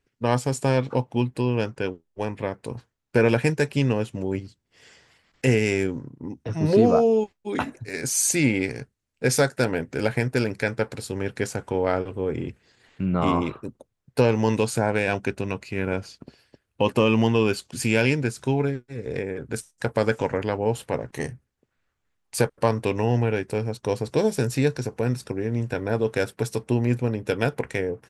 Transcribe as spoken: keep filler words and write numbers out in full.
vas a estar oculto durante un buen rato. Pero la gente aquí no es muy, eh, Efusiva. muy, eh, sí, exactamente. La gente le encanta presumir que sacó algo y, No. y todo el mundo sabe, aunque tú no quieras. O todo el mundo, des- si alguien descubre, eh, es capaz de correr la voz para que sepan tu número y todas esas cosas. Cosas sencillas que se pueden descubrir en internet o que has puesto tú mismo en internet porque